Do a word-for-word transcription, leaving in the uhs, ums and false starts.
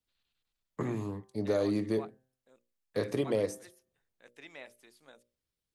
E É, eu, daí eu, de- eu, é eu imagino que trimestre. deve, é trimestre, isso mesmo.